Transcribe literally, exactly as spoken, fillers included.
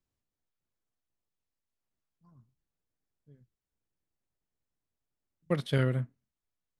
Ah, sí, súper chévere.